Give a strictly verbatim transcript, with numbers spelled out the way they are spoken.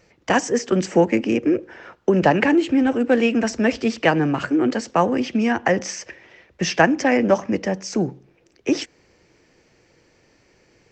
Das ist uns vorgegeben und dann kann ich mir noch überlegen, was möchte ich gerne machen und das baue ich mir als Bestandteil noch mit dazu. Ich